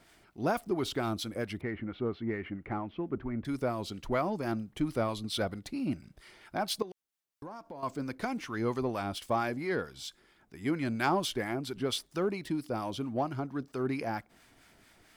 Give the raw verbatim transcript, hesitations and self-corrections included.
left the Wisconsin Education Association Council between two thousand twelve and two thousand seventeen. That's the drop-off in the country over the last five years. The union now stands at just thirty-two thousand one hundred thirty active.